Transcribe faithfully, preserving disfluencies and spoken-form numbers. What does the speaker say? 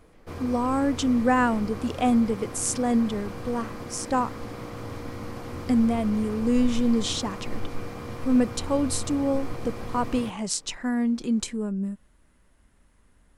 large and round at the end of its slender black stalk. And then the illusion is shattered. From a toadstool, the poppy has turned into a moon.